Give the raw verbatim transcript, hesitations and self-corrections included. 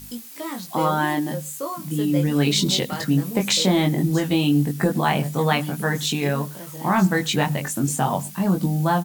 on the relationship between fiction and living the good life, the life of virtue, or on virtue ethics themselves. I would love